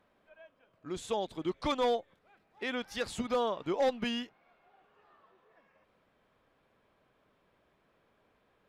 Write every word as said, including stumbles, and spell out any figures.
Le centre de Conan et le tir soudain de Hornby.